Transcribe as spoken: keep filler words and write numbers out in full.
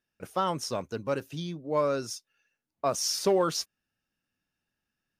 have found something. But if he was a source